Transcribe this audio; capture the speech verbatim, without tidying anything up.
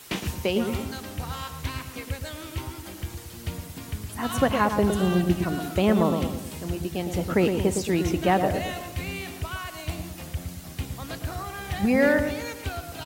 faith. That's what happens when we become family and we begin to create history together. We're